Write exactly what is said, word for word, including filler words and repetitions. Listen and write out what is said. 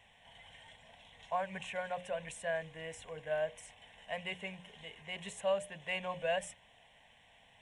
aren't mature enough to understand this or that, and they think they, they just tell us that they know best.